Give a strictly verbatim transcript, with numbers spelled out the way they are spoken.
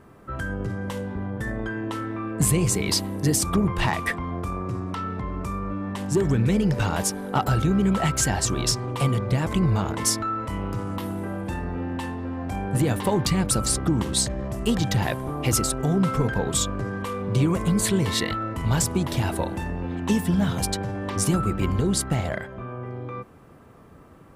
This is the screw pack. The remaining parts are aluminum accessories and adapting mounts. There are four types of screws. Each type has its own purpose. During installation, must be careful. If lost, there will be no spare.